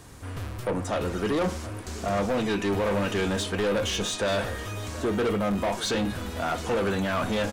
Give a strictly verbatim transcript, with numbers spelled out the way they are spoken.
from the title of the video. Uh, what I'm going to do, what I want to do in this video, let's just uh, do a bit of an unboxing, uh, pull everything out here.